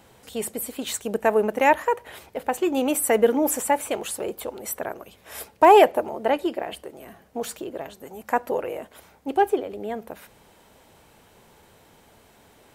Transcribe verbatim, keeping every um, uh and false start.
специфический бытовой матриархат в последние месяцы обернулся совсем уж своей темной стороной. Поэтому, дорогие граждане, мужские граждане, которые не платили алиментов,